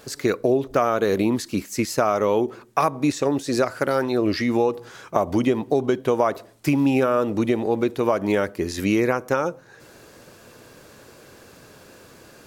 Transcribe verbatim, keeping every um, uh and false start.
oltáre rímskych cisárov, aby som si zachránil život a budem obetovať tymián, budem obetovať nejaké zvieratá.